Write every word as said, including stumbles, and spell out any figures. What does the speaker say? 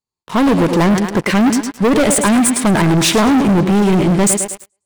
Hollywoodland bekannt, wurde es einst von einem schlauen Immobilieninvestor